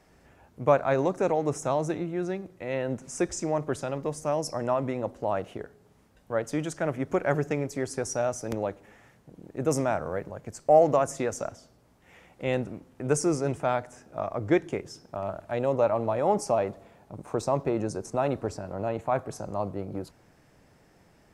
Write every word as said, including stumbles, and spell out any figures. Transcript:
But I looked at all the styles that you're using, and sixty-one percent of those styles are not being applied here, right? So you just kind of, you put everything into your C S S, and you're like, it doesn't matter, right? Like, it's all .css. And this is, in fact, uh, a good case. Uh, I know that on my own site, for some pages, it's ninety percent or ninety-five percent not being used.